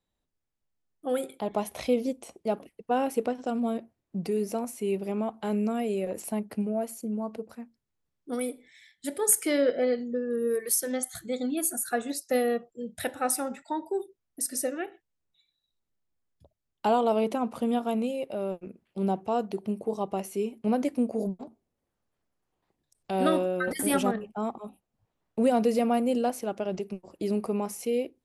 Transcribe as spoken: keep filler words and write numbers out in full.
Oui. Elle passe très vite. Il y a c'est pas c'est pas totalement deux ans, c'est vraiment un an et euh, cinq mois, six mois à peu près. Oui, je pense que euh, le, le semestre dernier, ça sera juste euh, une préparation du concours. Est-ce que c'est vrai? Alors la vérité, en première année, euh, on n'a pas de concours à passer. On a des concours bons. Non, en Euh, on- deuxième j'en ai année. un. en- Oui, en deuxième année, là, c'est la période des concours. Ils ont commencé.